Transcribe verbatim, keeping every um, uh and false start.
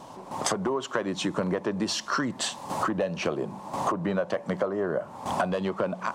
for those credits, you can get a discrete credentialing. Could be in a technical area. And then you can